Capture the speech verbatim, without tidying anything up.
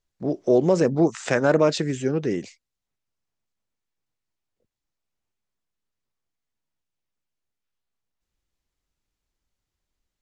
Bu olmaz ya. Bu Fenerbahçe vizyonu değil.